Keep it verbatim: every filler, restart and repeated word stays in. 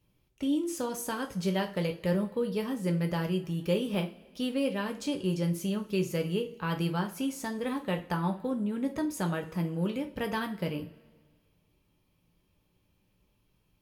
तीन सौ सात जिला कलेक्टरों को यह जिम्मेदारी दी गई है कि वे राज्य एजेंसियों के जरिए आदिवासी संग्रहकर्ताओं को न्यूनतम समर्थन मूल्य प्रदान करें।